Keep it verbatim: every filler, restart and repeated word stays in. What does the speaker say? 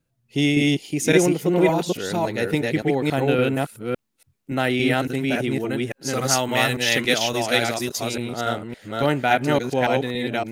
He he says he from the roster. Like I think people were kind of enough naive and think he wouldn't somehow manage to get all these guys off the team. Um, going back to his quote,